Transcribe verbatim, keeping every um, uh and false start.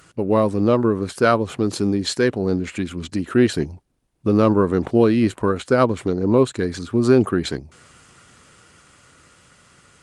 But while the number of establishments in these staple industries was decreasing, the number of employees per establishment in most cases was increasing.